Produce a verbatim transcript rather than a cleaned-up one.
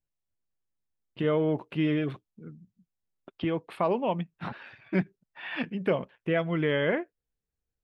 Que é o que, que é o que fala o nome. Então, tem a mulher.